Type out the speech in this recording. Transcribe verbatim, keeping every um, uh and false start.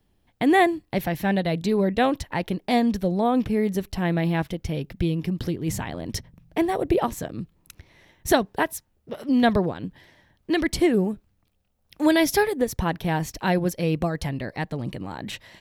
And then, if I found out I do or don't, I can end the long periods of time I have to take being completely silent. And that would be awesome. So that's number one. Number two, when I started this podcast, I was a bartender at the Lincoln Lodge.